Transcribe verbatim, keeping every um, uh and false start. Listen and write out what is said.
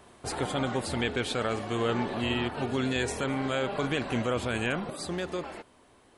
Zaskoczony, bo w sumie pierwszy raz byłem i ogólnie jestem pod wielkim wrażeniem. W sumie to